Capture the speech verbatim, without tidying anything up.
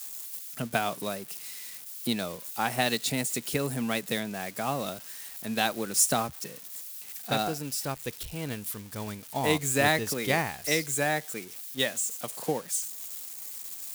about like, you know, I had a chance to kill him right there in that gala, and that would have stopped it. That uh, doesn't stop the cannon from going off. Exactly. With this gas. Exactly. Yes, of course.